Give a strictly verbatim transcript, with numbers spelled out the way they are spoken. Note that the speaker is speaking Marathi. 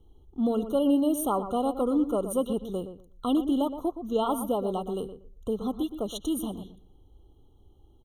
मोलकरणीने सावकाराकडून कर्ज घेतले आणि तिला खूप व्याज द्यावे लागले तेव्हा ती कष्टी झाली.